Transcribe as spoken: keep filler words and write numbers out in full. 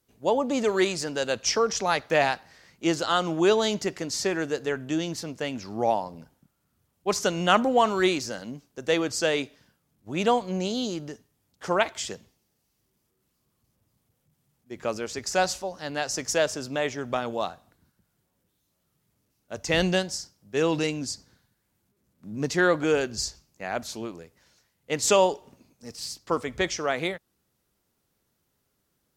What would be the reason that a church like that is unwilling to consider that they're doing some things wrong? What's the number one reason that they would say, we don't need correction? Because they're successful, and that success is measured by what? Attendance, buildings, material goods. Yeah, absolutely. And so, it's a perfect picture right here.